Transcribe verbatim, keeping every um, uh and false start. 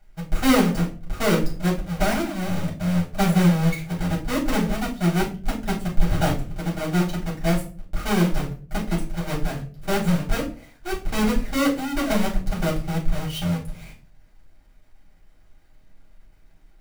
Входит, входит. Вот да, позвонишь фотографию, будет его предпочитать. Переводчик как раз входит, купить кого-то. For example, we put her in the bag to get her attention.